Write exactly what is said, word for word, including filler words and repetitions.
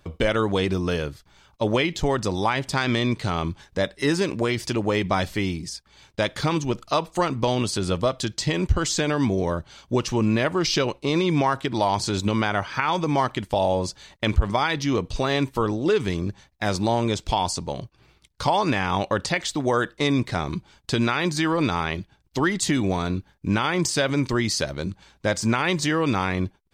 a better way to live, a way towards a lifetime income that isn't wasted away by fees, that comes with upfront bonuses of up to ten percent or more, which will never show any market losses no matter how the market falls, and provide you a plan for living as long as possible. Call now or text the word INCOME to nine zero nine, three two one, nine seven three seven. That's nine zero nine,